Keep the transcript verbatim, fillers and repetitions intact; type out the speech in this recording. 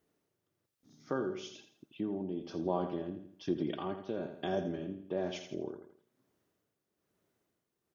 First, you will need to log in to the Okta admin dashboard.